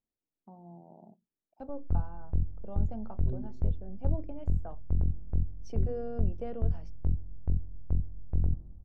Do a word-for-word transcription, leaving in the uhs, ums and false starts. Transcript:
어, 해볼까 그런 생각도 음, 사실은 해보긴 했어. 지금 이대로 다시